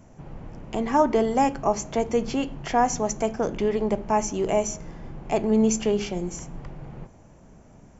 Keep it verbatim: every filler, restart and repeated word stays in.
and how the lack of strategic trust was tackled during the past U S administrations.